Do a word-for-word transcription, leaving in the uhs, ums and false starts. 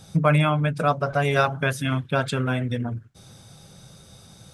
बढ़िया हो मित्र, आप बताइए आप कैसे हो, क्या चल रहा है इन दिनों।